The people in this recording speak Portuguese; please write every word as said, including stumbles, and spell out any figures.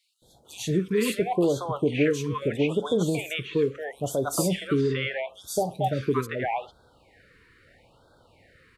Tive uma pessoa que perdeu, perdeu independência, que foi na parte financeira, forte de materiais.